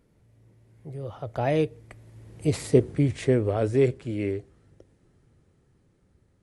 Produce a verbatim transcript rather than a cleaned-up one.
जो हक़ाइक़ इससे पीछे वाज़ेह किए